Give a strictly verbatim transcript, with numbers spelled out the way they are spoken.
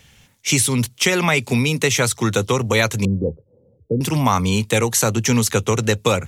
și sunt cel mai cu minte și ascultător băiat din bloc. Pentru mami, te rog să aduci un uscător de păr.